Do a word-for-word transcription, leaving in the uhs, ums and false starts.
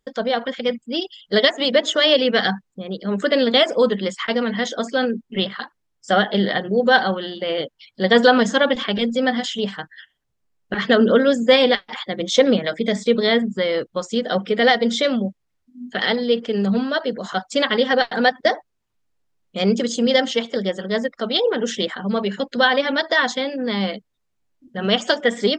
الطبيعه وكل الحاجات دي، الغاز بيبات شويه. ليه بقى؟ يعني هو المفروض ان الغاز اودرلس، حاجه ملهاش اصلا ريحه، سواء الانبوبه او ال- الغاز لما يسرب الحاجات دي ملهاش ريحه. فاحنا بنقول له ازاي؟ لا احنا بنشم، يعني لو في تسريب غاز بسيط او كده لا بنشمه. فقال لك ان هم بيبقوا حاطين عليها بقى ماده، يعني انت بتشميه ده مش ريحه الغاز، الغاز الطبيعي ملوش ريحه، هم بيحطوا بقى عليها ماده عشان آه، لما يحصل تسريب